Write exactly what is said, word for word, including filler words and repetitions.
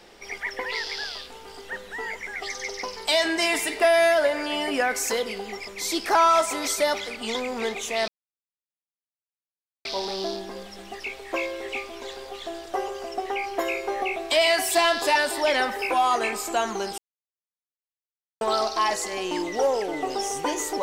And there's a girl in New York City. She calls herself the human trampoline. And sometimes when I'm falling, stumbling, well, I say, whoa, is this what